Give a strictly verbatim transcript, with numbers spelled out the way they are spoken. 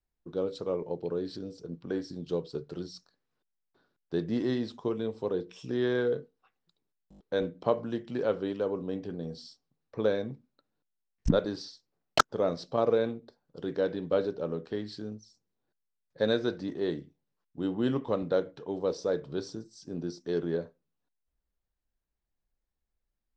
agricultural operations and placing jobs at risk. The D A is calling for a clear and publicly available maintenance plan that is transparent regarding budget allocations. And as a D A, we will conduct oversight visits in this area